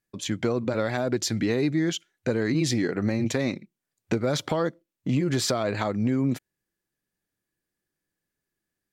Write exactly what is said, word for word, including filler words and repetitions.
helps you build better habits and behaviors that are easier to maintain. The best part? You decide how Noom